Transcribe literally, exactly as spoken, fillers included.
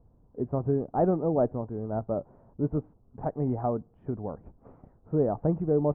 it's not doing, I don't know why it's not doing that, but this is technically how it should work. So yeah, thank you very much